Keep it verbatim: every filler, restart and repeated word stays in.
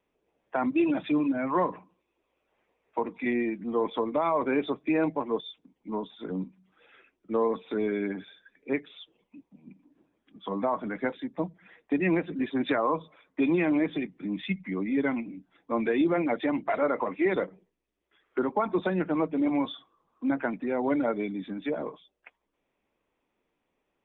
también ha sido un error, porque los soldados de esos tiempos, los los eh, los eh, ex soldados del ejército, tenían ese, licenciados, tenían ese principio y eran, donde iban, hacían parar a cualquiera. Pero ¿cuántos años que no tenemos una cantidad buena de licenciados?